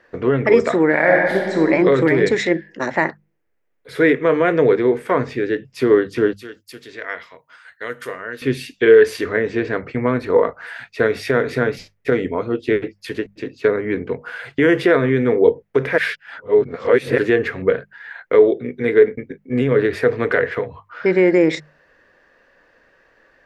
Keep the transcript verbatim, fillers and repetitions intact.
很多人他的给我打。主人儿，主人，呃，主人就对，是麻烦。所以慢慢的我就放弃了这就就就就这些爱好，然后转而去喜呃喜欢一些像乒乓球啊，像像像像羽毛球这这这这这样的运动，因为这样的运动我不太呃好一些时间成本，呃我那个你有这个相同的感受吗？对对对，